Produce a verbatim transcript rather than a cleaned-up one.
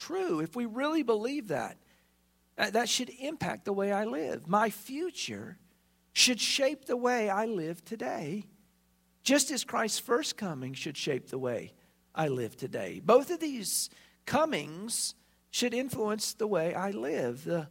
true, if we really believe that, that should impact the way I live. My future should shape the way I live today, just as Christ's first coming should shape the way I live today. Both of these comings should influence the way I live. The